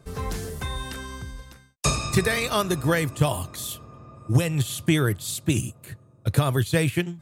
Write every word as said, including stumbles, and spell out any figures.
Today on The Grave Talks, When Spirits Speak, a conversation